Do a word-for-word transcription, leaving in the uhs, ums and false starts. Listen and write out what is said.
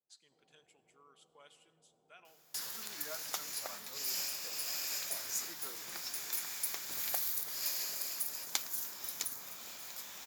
asking potential jurors questions. That'll.